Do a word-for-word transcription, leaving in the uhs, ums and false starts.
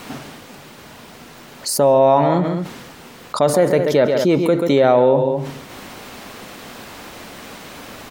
สองเขาใส่ตะเกียบคีบก๋วยเตี๋ยว